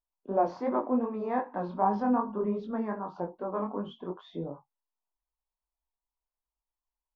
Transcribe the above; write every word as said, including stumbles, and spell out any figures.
La seva economia es basa en el turisme i en el sector de la construcció.